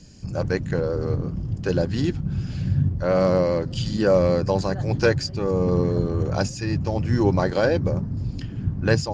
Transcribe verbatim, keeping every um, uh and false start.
avec euh, Tel Aviv, euh, qui, euh, dans un contexte euh, assez tendu au Maghreb, laisse